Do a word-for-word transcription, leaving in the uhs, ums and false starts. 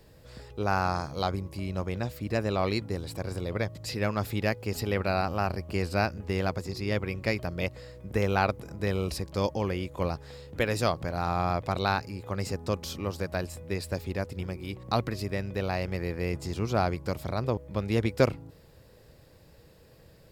la, la vint-i-novena Fira de l'Oli de les Terres de l'Ebre. Serà una fira que celebrarà la riquesa de la pagesia ebrenca i també de l'art del sector oleícola. Per això, per a parlar i conèixer tots els detalls d'esta fira, tenim aquí el president de la M D de Jesús, a Víctor Ferrando. Bon dia, Víctor.